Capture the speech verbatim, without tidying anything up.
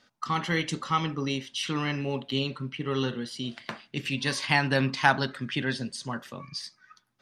Contrary to common belief, children won't gain computer literacy if you just hand them tablet computers and smartphones.